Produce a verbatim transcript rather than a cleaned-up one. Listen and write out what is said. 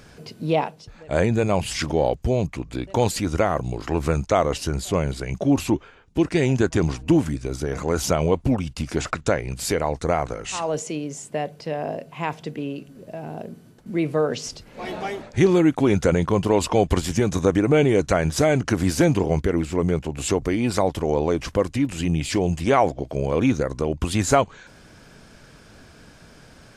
Ainda não se chegou ao ponto de considerarmos levantar as sanções em curso, porque ainda temos dúvidas em relação a políticas que têm de ser alteradas. Hillary Clinton encontrou-se com o presidente da Birmânia, Thein Sein, que, visando romper o isolamento do seu país, alterou a lei dos partidos e iniciou um diálogo com a líder da oposição,